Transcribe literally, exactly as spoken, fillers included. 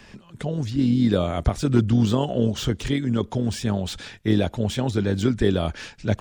Quand on vieillit, là, à partir de douze ans, on se crée une conscience. Et la conscience de l'adulte est là. La